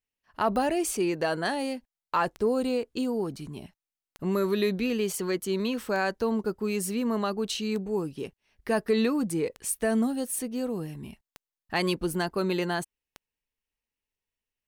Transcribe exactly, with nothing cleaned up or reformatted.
об Аресе и Данае, о Торе и Одине. Мы влюбились в эти мифы о том, как уязвимы могучие боги, как люди становятся героями. Они познакомили нас